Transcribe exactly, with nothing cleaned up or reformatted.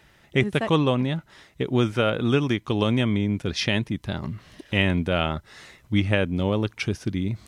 Esta that... Colonia, it was, uh, literally, Colonia means a shanty town. And uh, we had no electricity.